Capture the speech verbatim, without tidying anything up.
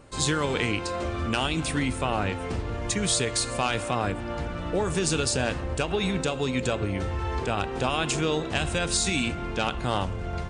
zero eight, nine three five, two six five five or visit us at w w w dot dodgeville f f c dot com.